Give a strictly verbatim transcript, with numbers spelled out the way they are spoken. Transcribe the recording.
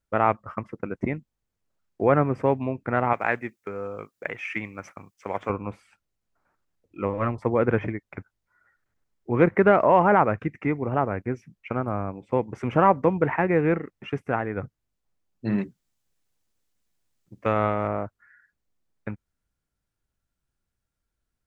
بلعب بخمسة وتلاتين، وانا مصاب ممكن العب عادي ب بعشرين مثلا، سبعتاشر ونص، لو انا مصاب وقادر اشيل كده. وغير كده اه هلعب اكيد كيبل، هلعب على جزم عشان انا مصاب، بس مش هلعب دمبل حاجه غير الشيست العالي ده. امم. انت انت